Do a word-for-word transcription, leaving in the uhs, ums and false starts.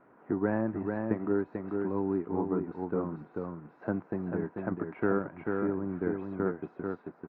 He ran his ran fingers, fingers slowly over the stones, stones, sensing their temperature and feeling their surfaces.